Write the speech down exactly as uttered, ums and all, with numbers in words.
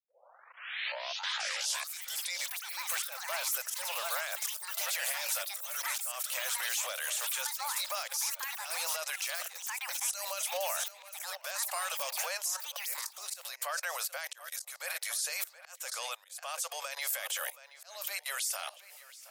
fifty to eighty percent less than similar brands. Get your hands on buttery soft cashmere sweaters from just sixty bucks, Italian leather jackets, and so much more. The best part about Quince, they exclusively partner with factories committed to safe, ethical, and responsible manufacturing. Elevate your style.